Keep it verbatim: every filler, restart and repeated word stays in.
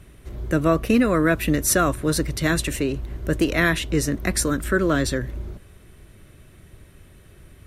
The volcano eruption itself was a catastrophe, but the ash is an excellent fertilizer.